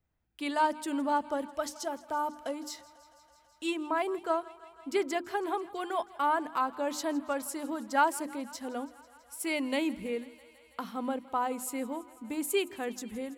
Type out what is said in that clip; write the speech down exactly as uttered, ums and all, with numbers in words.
किला चुनबा पर पश्चाताप अछि, ई मानि कऽ जे जखन हम कोनो आन आकर्षण पर सेहो जा सकैत छलहुँ से नहि भेल आ हमर पाइ सेहो बेसी खर्च भेल।